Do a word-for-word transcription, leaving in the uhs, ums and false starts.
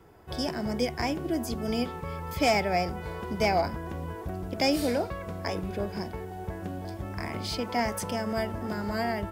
কি আমাদের আইবুড়ো জীবনের ফেয়ারওয়েল দেওয়া, এটাই হলো আইবুড়ো ভাত। আর সেটা আজকে আমার মামার আর